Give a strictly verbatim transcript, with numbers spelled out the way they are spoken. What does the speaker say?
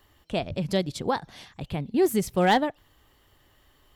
che già dice well, I can use this forever.